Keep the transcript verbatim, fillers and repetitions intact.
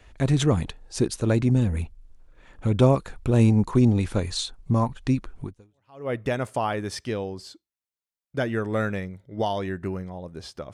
At his right sits the Lady Mary, her dark, plain, queenly face marked deep with those. How to identify the skills that you're learning while you're doing all of this stuff.